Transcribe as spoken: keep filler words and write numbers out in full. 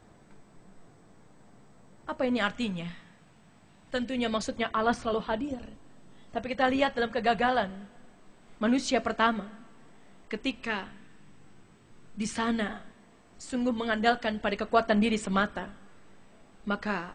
Apa ini artinya? Tentunya maksudnya Allah selalu hadir. Tapi kita lihat dalam kegagalan manusia pertama, ketika di sana sungguh mengandalkan pada kekuatan diri semata, maka